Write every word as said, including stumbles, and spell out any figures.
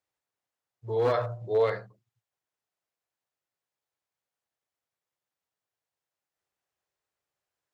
Boa, boa.